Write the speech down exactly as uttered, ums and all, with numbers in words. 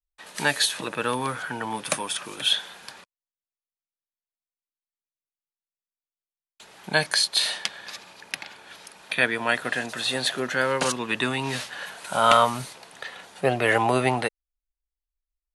Next, flip it over and remove the four screws. Next, grab your micro ten precision screwdriver. What we'll be doing, um, we'll be removing the